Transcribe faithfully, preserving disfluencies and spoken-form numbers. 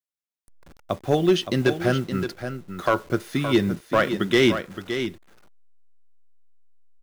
A Polish a independent, independent Carpathian, Carpathian Brigade, Brigade